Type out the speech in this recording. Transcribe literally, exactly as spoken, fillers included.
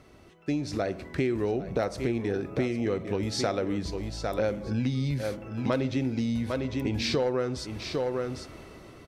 Things like payroll, that's paying their, paying your employees' salaries, um, leave, managing leave, managing insurance, insurance.